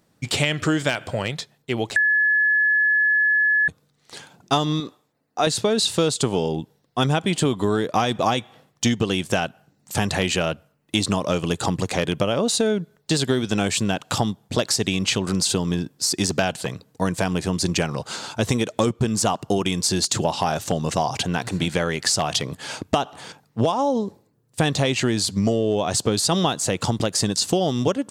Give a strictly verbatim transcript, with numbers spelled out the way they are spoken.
you can prove that point, it will. Um, I suppose first of all, I'm happy to agree. I I do believe that Fantasia is not overly complicated, but I also disagree with the notion that complexity in children's film is, is a bad thing, or in family films in general. I think it opens up audiences to a higher form of art, and that can be very exciting. But while Fantasia is more, I suppose some might say, complex in its form, what it